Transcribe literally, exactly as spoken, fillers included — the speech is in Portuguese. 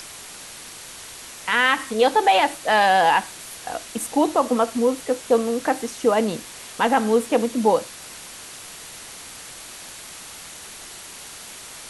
Ah, sim, eu também as- ah, as- escuto algumas músicas que eu nunca assisti o anime, mas a música é muito boa.